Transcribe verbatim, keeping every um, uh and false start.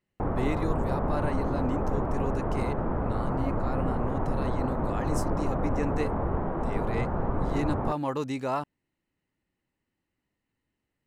ಬೇರೆಯವ್ರ ವ್ಯಾಪಾರ ಎಲ್ಲ ನಿಂತ್ ಹೋಗ್ತಿರೋದಕ್ಕೆ ನಾನೇ ಕಾರಣ ಅನ್ನೋ ಥರ ಏನೋ ಗಾಳಿ ಸುದ್ದಿ ಹಬ್ಬಿದ್ಯಂತೆ. ದೇವ್ರೇ, ಏನಪ್ಪಾ ಮಾಡೋದೀಗ?